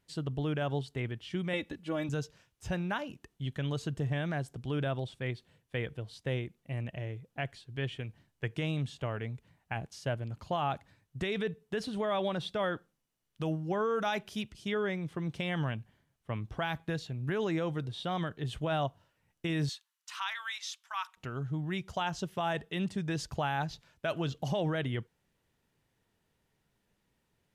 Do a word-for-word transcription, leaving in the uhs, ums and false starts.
of the Blue Devils, David Shoemate, that joins us tonight. You can listen to him as the Blue Devils face Fayetteville State in a exhibition. The game starting at seven o'clock. David, this is where I want to start. The word I keep hearing from Cameron, from practice and really over the summer as well, is Tyrese Proctor, who reclassified into this class that was already a